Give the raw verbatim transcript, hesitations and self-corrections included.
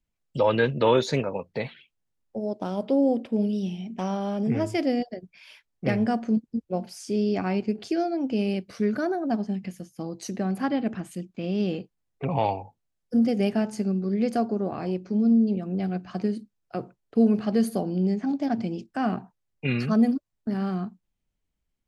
너는? 너 생각 어때? 어, 나도 동의해. 나는 응, 사실은 응, 양가 부모님 없이 아이를 키우는 게 불가능하다고 생각했었어. 주변 사례를 봤을 때. 어, 근데 내가 지금 물리적으로 아예 부모님 영향을 받을, 아, 도움을 받을 수 없는 상태가 되니까 응, 가능한 거야.